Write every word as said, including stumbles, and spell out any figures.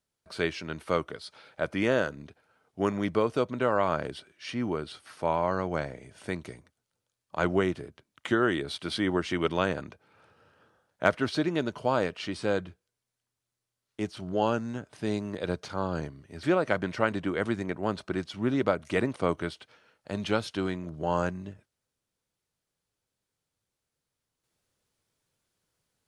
relaxation and focus. At the end, when we both opened our eyes, she was far away, thinking. I waited, curious to see where she would land. After sitting in the quiet, she said, "It's one thing at a time. I feel like I've been trying to do everything at once, but it's really about getting focused and just doing one